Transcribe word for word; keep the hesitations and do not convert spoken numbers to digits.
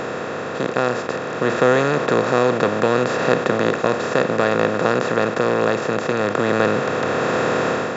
he asked, referring to how the bonds had to be offset by an advance rental licensing agreement.